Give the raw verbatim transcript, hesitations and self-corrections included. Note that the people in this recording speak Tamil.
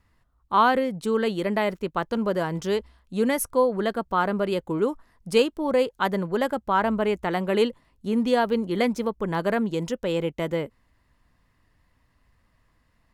ஆறு ஜூலை இரண்டாயிரத்தி பத்தொன்பது அன்று, யுனெஸ்கோ உலக பாரம்பரியக் குழு ஜெய்ப்பூரை அதன் உலக பாரம்பரிய தளங்களில் இந்தியாவின் இளஞ்சிவப்பு நகரம் என்று பெயரிட்டது.